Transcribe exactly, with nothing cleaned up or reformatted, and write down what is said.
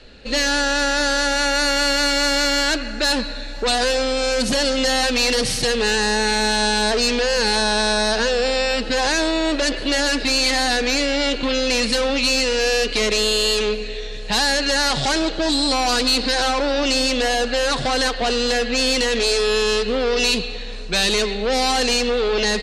دابة وأنزلنا من السماء ماء فأنبتنا فيها من كل زوج كريم هذا خلق الله فأروني ماذا خلق الذين من دونه بل الظالمون